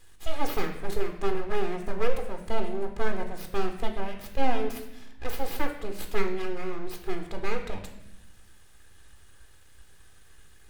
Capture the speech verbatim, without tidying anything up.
She herself was not then aware of the wonderful feeling the poor little spare figure experienced as her softly strung young arms curved about it.